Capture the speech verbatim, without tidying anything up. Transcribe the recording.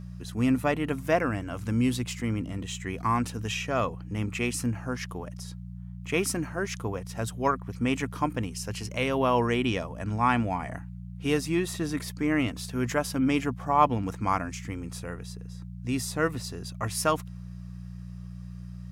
We invited a veteran of the music streaming industry onto the show named Jason Hershkowitz. Jason Hershkowitz has worked with major companies such as A O L Radio and LimeWire. He has used his experience to address a major problem with modern streaming services. These services are self-